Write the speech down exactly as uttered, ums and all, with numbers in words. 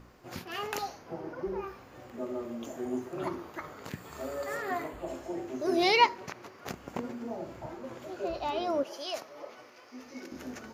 有鱼了，还有鱼。